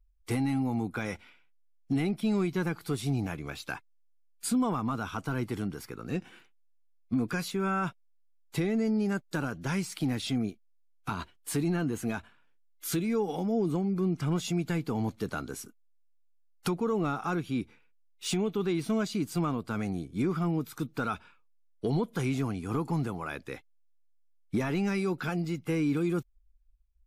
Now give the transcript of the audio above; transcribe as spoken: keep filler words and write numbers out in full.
定年を迎え、年金をいただく年になりました。妻はまだ働いてるんですけどね。昔は、定年になったら大好きな趣味、あ、釣りなんですが、釣りを思う存分楽しみたいと思ってたんです。ところがある日、仕事で忙しい妻のために夕飯を作ったら、思った以上に喜んでもらえて、やりがいを感じていろいろ